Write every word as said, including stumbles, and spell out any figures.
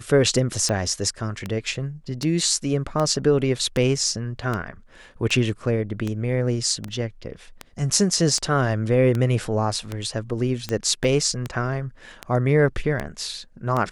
first emphasized this contradiction, deduced the impossibility of space and time, which he declared to be merely subjective. And since his time, very many philosophers have believed that space and time are mere appearance, not